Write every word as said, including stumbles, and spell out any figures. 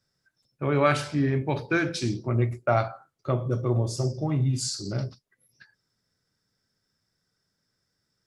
Então, eu acho que é importante conectar o campo da promoção com isso, né?